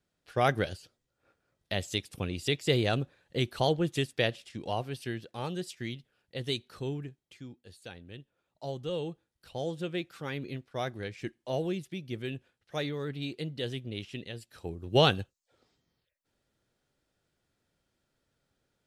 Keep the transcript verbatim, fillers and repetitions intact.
Progress. At six twenty-six a m, a call was dispatched to officers on the street as a Code two assignment, although calls of a crime in progress should always be given priority and designation as Code one.